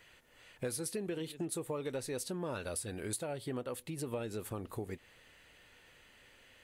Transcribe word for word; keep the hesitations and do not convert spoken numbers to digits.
Es ist den Berichten zufolge das erste Mal, dass in Österreich jemand auf diese Weise von Covid